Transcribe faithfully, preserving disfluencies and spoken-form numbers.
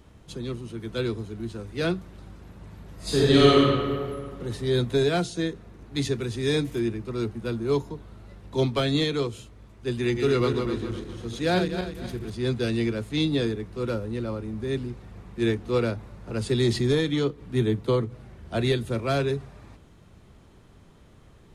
Señor subsecretario José Luis Argián, señor presidente de A C E, vicepresidente, director del Hospital de Ojo, compañeros del directorio del Banco de Previsión Social, vicepresidente Daniel Grafiña, directora Daniela Barindelli, directora Araceli Desiderio, director Ariel Ferrares,